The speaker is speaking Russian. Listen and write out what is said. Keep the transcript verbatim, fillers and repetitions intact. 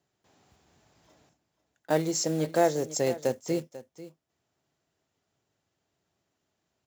алиса мне кажется это ты